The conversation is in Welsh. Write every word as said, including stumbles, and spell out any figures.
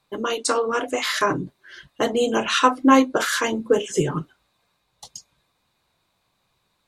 Y mae dolwar fechan yn un o'r hafnau bychain gwyrddion.